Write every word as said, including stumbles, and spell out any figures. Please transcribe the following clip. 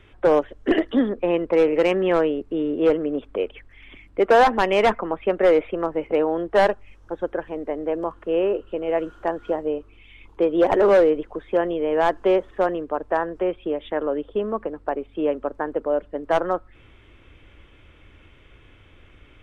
entre el gremio y, y, y el ministerio. De todas maneras, como siempre decimos desde UNTER, nosotros entendemos que generar instancias de, de diálogo, de discusión y debate son importantes, y ayer lo dijimos, que nos parecía importante poder sentarnos